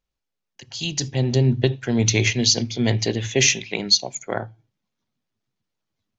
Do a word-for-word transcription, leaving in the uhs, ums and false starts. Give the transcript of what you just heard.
The key-dependent bit permutation is implemented efficiently in software.